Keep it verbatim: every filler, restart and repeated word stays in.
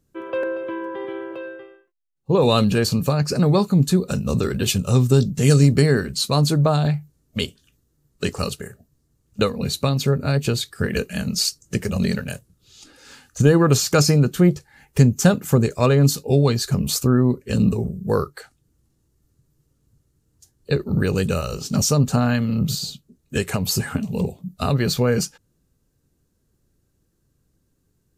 Hello, I'm Jason Fox, and welcome to another edition of the Daily Beard, sponsored by me, Lee Clow's Beard. Don't really sponsor it, I just create it and stick it on the internet. Today we're discussing the tweet, "Contempt for the audience always comes through in the work." It really does. Now sometimes it comes through in a little obvious ways.